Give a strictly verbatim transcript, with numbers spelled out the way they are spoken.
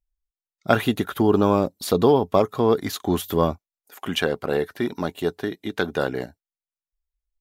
архитектурного, садово-паркового искусства, включая проекты, макеты и так далее.